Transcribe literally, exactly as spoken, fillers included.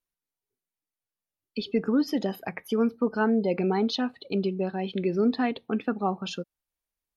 Ich begrüße das Aktionsprogramm der Gemeinschaft in den Bereichen Gesundheit und Verbraucherschutz.